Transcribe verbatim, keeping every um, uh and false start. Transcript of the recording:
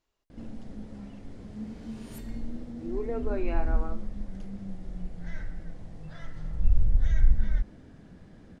Юля Боярова.